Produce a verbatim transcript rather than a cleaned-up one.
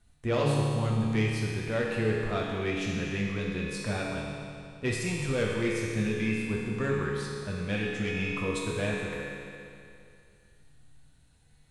They also form the base of the dark-haired population of England and Scotland. They seem to have race affinities with the Berbers on the Mediterranean coast of Africa.